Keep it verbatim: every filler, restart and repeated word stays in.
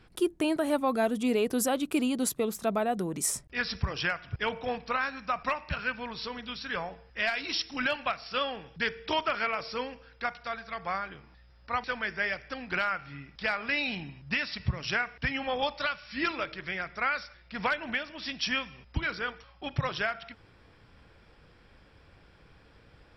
que tenta revogar os direitos adquiridos pelos trabalhadores. Esse projeto é o contrário da própria Revolução Industrial. É a esculhambação de toda a relação capital e trabalho. Para ter uma ideia tão grave que, além desse projeto, tem uma outra fila que vem atrás que vai no mesmo sentido. Por exemplo, o projeto que